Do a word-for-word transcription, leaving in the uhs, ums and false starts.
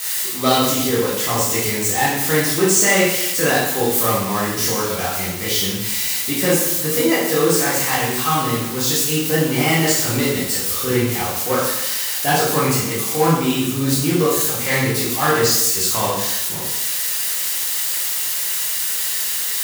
Love to hear what Charles Dickens and friends would say to that quote from Martin Short about ambition, because the thing that those guys had in common was just a bananas commitment to putting out work. That's according to Nick Hornby, whose new book comparing the two artists is called, well,